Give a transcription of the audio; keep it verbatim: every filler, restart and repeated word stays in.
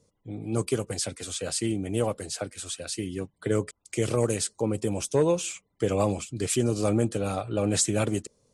No quiero pensar que eso sea así, me niego a pensar que eso sea así. Yo creo que, que errores cometemos todos, pero vamos, defiendo totalmente la, la honestidad arbitral.